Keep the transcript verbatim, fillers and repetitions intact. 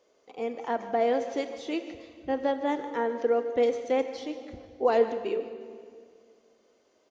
and a biocentric rather than anthropocentric worldview.